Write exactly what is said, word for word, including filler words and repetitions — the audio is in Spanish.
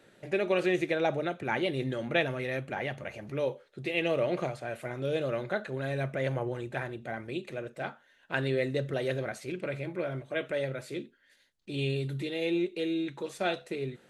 La gente no conoce ni siquiera las buenas playas, ni el nombre de la mayoría de playas. Por ejemplo, tú tienes Noronha, o sea, Fernando de Noronha, que es una de las playas más bonitas para mí, claro está, a nivel de playas de Brasil, por ejemplo, de las mejores playas de Brasil. Y tú tienes el, el cosa, este, el